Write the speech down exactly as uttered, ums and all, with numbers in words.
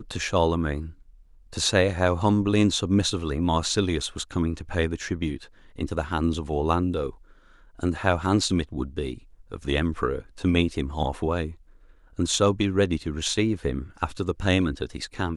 to Charlemagne, to say how humbly and submissively Marsilius was coming to pay the tribute into the hands of Orlando, and how handsome it would be of the emperor to meet him halfway, and so be ready to receive him after the payment at his camp.